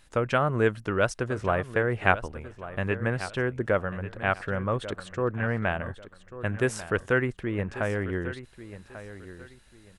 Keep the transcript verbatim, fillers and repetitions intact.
So John lived the rest of his life very happily, and administered the government after a most extraordinary manner, and this for thirty-three entire years.